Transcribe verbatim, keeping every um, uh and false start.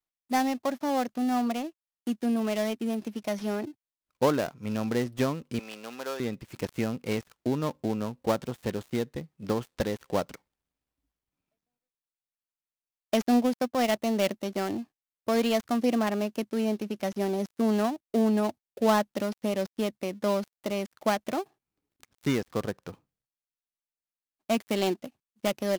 Dame por favor tu nombre y tu número de identificación. Hola, mi nombre es John y mi número de identificación es uno uno cuatro cero siete dos tres cuatro. Es un gusto poder atenderte, John. ¿Podrías confirmarme que tu identificación es uno uno cuatro cero siete dos tres cuatro? Sí, es correcto. Excelente, ya quedó